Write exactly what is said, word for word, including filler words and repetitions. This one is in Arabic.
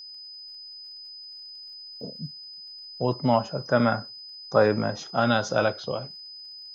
واتناشر، تمام. طيب ماشي، أنا أسألك سؤال.